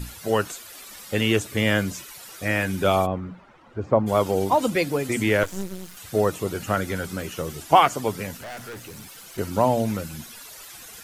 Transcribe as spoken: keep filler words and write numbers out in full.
Sports and E S P N's and um, to some level, all the big wigs. C B S mm-hmm. Sports, where they're trying to get as many shows as possible. Dan Patrick and Jim Rome and